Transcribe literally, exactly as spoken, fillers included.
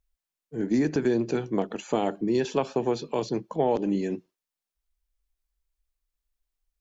In wiete winter makket faak mear slachtoffers as in kâldenien.